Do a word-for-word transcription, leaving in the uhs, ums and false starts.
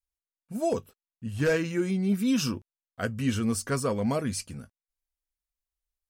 Вот, я ее и не вижу, — обиженно сказала Марыськина.